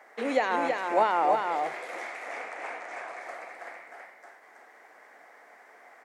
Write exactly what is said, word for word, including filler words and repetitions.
Hallelujah. Wow. Wow.